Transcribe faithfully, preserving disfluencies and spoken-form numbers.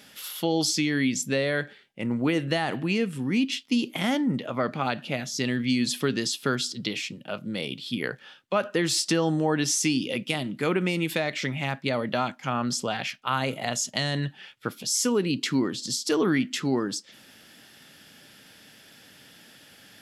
full series there. And with that, we have reached the end of our podcast interviews for this first edition of Made Here. But there's still more to see. Again, go to manufacturing happy hour dot com slash I S N for facility tours, distillery tours,